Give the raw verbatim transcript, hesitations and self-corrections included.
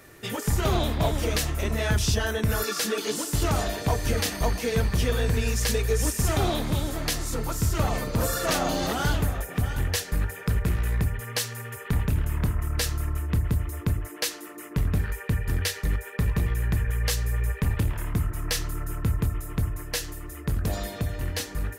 What's up? Okay, and now I'm shining on these niggas. What's up? Okay, okay, I'm killing these niggas. What's up? So what's up? What's up? Huh?